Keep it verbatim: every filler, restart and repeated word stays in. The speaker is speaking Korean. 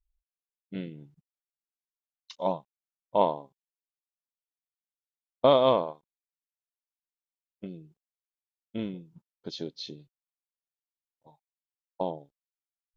음. 어. 어. 어어. 음. 음. 그치, 그치. 어. 어.